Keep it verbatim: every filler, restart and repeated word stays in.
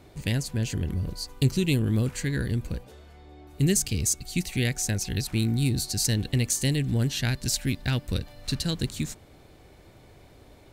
advanced measurement modes, including a remote trigger input. In this case, a Q three X sensor is being used to send an extended one-shot discrete output to tell the Q